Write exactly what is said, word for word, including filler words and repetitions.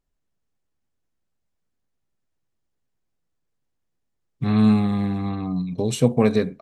うーん、どうしよう、これで